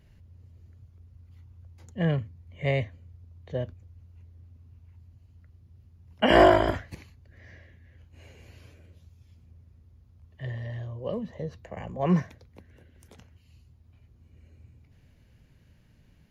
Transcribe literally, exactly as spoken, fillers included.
Oh, hey, what's up? Ah! Uh, what was his problem?